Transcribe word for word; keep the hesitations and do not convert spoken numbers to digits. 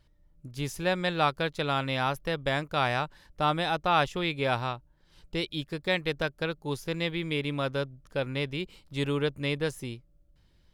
जिसलै में लाकर चलाने आस्तै बैंक आया तां में हताश होई गेआ हा, ते इक घैंटे तक्कर कुसै ने बी मेरी मदद करने दी जरूरत नेईं दस्सी।